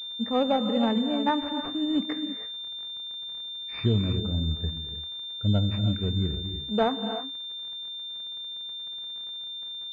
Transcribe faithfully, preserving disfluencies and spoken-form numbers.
Din cauza adrenalinei n-am simțit nimic. Și eu mi-aduc aminte, când am ieșit în clădire. Da?